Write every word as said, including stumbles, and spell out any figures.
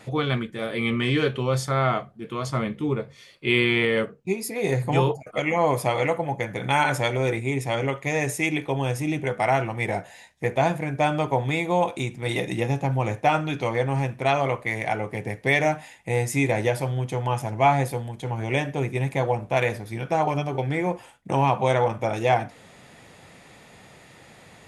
poco en la mitad, en el medio de toda esa, de toda esa aventura. Eh, Sí, sí, es como que yo, saberlo, saberlo como que entrenar, saberlo dirigir, saberlo qué decirle, cómo decirle y prepararlo. Mira, te estás enfrentando conmigo y me- ya, ya te estás molestando y todavía no has entrado a lo que, a lo que te espera. Es decir, allá son mucho más salvajes, son mucho más violentos y tienes que aguantar eso. Si no estás aguantando conmigo, no vas a poder aguantar allá.